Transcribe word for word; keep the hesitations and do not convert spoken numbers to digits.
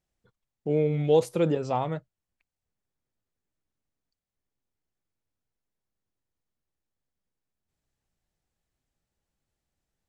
Un mostro di esame.